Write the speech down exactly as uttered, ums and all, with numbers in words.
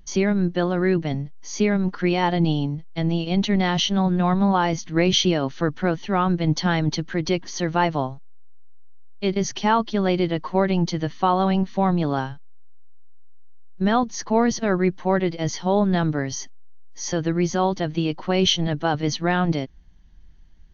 serum bilirubin, serum creatinine, and the international normalized ratio for prothrombin time to predict survival. It is calculated according to the following formula. MELD scores are reported as whole numbers, so the result of the equation above is rounded.